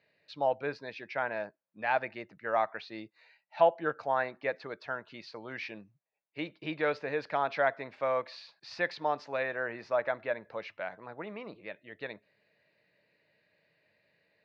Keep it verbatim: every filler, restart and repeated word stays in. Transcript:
small business, you're trying to navigate the bureaucracy, help your client get to a turnkey solution. He he goes to his contracting folks. Six months later, he's like, I'm getting pushback. I'm like, what do you mean you get, you're getting